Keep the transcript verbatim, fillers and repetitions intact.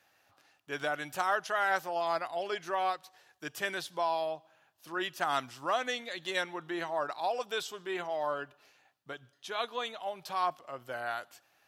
Did that entire triathlon, only dropped the tennis ball three times. Running, again, would be hard. All of this would be hard, but juggling on top of that